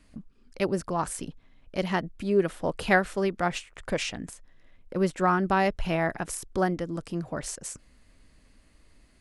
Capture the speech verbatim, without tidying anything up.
It was glossy. It had beautiful, carefully brushed cushions. It was drawn by a pair of splendid-looking horses.